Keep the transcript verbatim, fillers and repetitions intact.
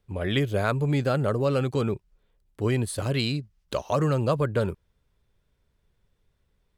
మళ్ళీ ర్యాంప్ మీద నడవాలనుకోను. పోయినసారి దారుణంగా పడ్డాను.